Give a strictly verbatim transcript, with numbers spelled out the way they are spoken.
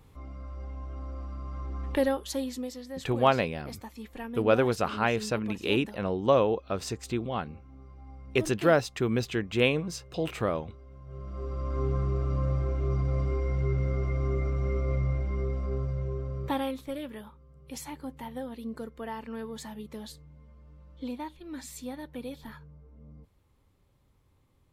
Pero seis meses después, to one a.m. The weather was a high of seventy-eight and a low of sixty-one. It's addressed to a Mister James Poltrow. Para el cerebro, es agotador incorporar nuevos hábitos. Le da demasiada pereza.